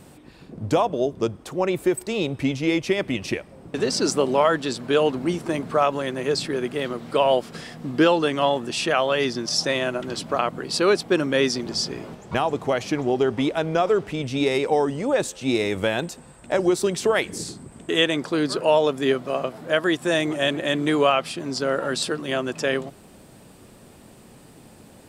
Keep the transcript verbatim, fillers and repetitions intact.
double the twenty fifteen P G A Championship. This is the largest build, we think, probably in the history of the game of golf, building all of the chalets and stand on this property. So it's been amazing to see. Now the question, will there be another P G A or U S G A event at Whistling Straits? It includes all of the above. Everything and, and new options are, are certainly on the table.